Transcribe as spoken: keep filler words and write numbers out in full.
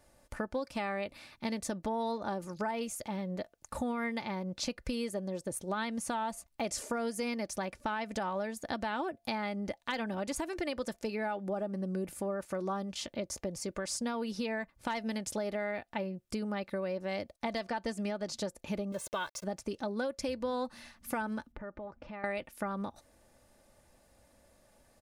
purple carrot, and it's a bowl of rice and corn and chickpeas, and there's this lime sauce. It's frozen. It's like five dollars about, and I don't know. I just haven't been able to figure out what I'm in the mood for for lunch. It's been super snowy here. Five minutes later, I do microwave it, and I've got this meal that's just hitting the spot. So that's the elote bowl from Purple Carrot from